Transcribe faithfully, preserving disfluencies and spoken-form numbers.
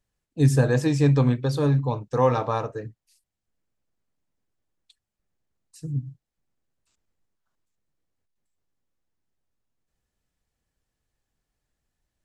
Y sale seiscientos mil pesos el control aparte. Sí.